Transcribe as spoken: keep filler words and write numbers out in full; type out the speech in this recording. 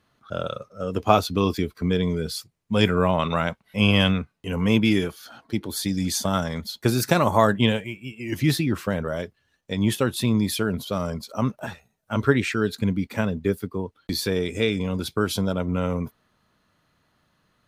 uh, uh, the possibility of committing this later on, right? And, you know, maybe if people see these signs, because it's kind of hard, you know, if you see your friend, right, and you start seeing these certain signs, I'm I'm pretty sure it's going to be kind of difficult to say, hey, you know, this person that I've known